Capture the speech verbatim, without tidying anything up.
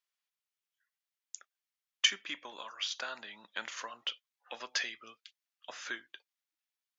Two people are standing in front of a table of food.